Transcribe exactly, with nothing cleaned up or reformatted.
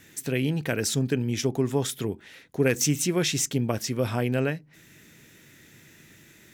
străini care sunt în mijlocul vostru, curățiți-vă și schimbați-vă hainele,